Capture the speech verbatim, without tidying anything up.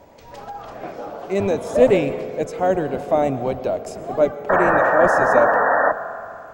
In the city, it's harder to find wood ducks. By putting the houses up,